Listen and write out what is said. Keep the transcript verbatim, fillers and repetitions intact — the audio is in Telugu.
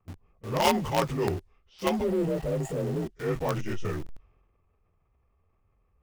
రామ్ ఘాట్ లో సంపూర్ణ పరిసరాలను ఏర్పాటు చేశారు.